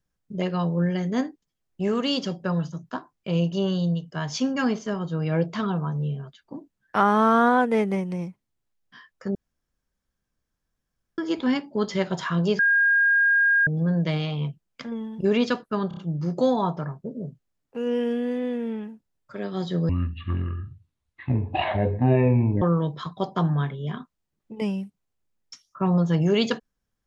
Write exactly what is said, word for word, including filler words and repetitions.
내가 원래는 유리 젖병을 썼다? 애기니까 신경이 쓰여가지고 열탕을 많이 해가지고. 아, 네네네. 근데 크기도 했고, 제가 자기 먹는데 음, 유리 젖병은 좀 무거워하더라고. 음, 그래가지고 이제 좀 가벼운 걸로 바꿨단 말이야. 네. 그러면서 유리 젖병